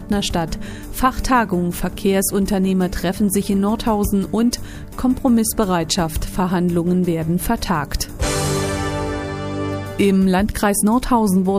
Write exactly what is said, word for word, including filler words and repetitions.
statt. Fachtagung, Verkehrsunternehmer treffen sich in Nordhausen und Kompromissbereitschaft, Verhandlungen werden vertagt. Im Landkreis Nordhausen wurde